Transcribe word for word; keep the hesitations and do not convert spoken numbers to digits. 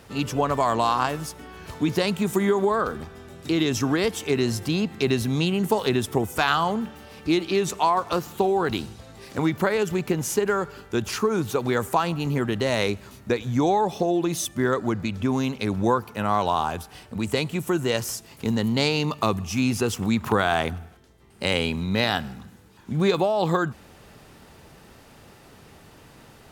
each one of our lives. We thank you for your word. It is rich, it is deep, it is meaningful, it is profound. It is our authority. And we pray as we consider the truths that we are finding here today, that your Holy Spirit would be doing a work in our lives. And we thank you for this. In the name of Jesus, we pray. Amen. We have all heard